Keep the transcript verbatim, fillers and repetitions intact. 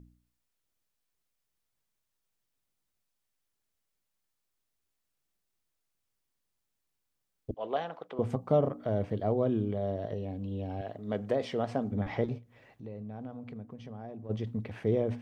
والله انا كنت بفكر آه، في الاول آه، يعني آه، ما ابداش مثلا بمحل، لان انا ممكن ما يكونش معايا البادجت مكفيه